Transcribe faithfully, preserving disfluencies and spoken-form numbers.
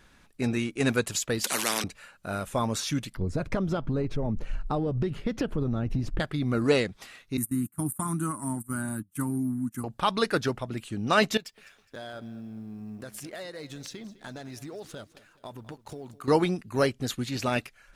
in the innovative space around uh, pharmaceuticals. That comes up later on. Our big hitter for the night is Pepe Murray. He's the co-founder of uh, Joe, Joe Public or Joe Public United. Um, that's the ad agency. And then he's the author of a book called Growing Greatness, which is like